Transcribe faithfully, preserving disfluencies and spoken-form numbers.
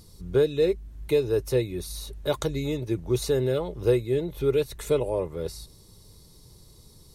Balak ad tayes, aql-iyi deg ussan-a dayen tura tekfa lɣerba-s.